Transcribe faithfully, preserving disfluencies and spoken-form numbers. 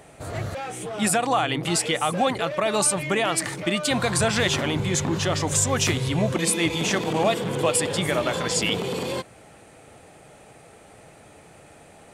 Из Орла олимпийский огонь отправился в Брянск. Перед тем, как зажечь олимпийскую чашу в Сочи, ему предстоит еще побывать в двадцати городах России.